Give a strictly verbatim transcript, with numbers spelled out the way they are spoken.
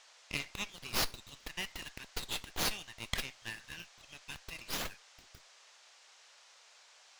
È il primo disco contenente la partecipazione di Tim Mallett come batterista.